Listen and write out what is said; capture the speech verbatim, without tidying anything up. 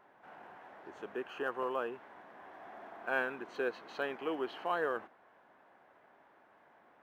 It's a big Chevrolet, and it says Saint Louis Fire.